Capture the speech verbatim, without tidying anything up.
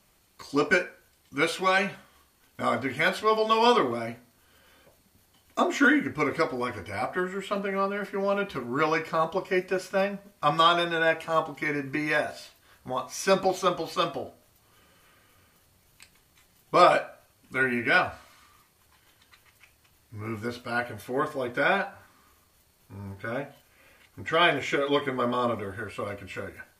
clip it this way. Now, if you can't swivel no other way, I'm sure you could put a couple like adapters or something on there if you wanted to really complicate this thing. I'm not into that complicated B S. I want simple, simple, simple. But there you go. Move this back and forth like that. Okay. I'm trying to show, look at my monitor here so I can show you.